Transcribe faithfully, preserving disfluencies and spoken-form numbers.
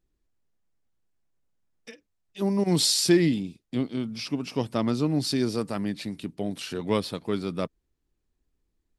Eu não sei, eu, eu- desculpa te cortar, mas eu não sei exatamente em que ponto chegou essa coisa da